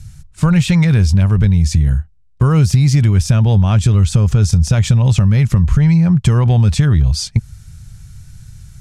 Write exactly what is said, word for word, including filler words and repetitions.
Furnishing it has never been easier. Burrow's easy-to-assemble modular sofas and sectionals are made from premium, durable materials,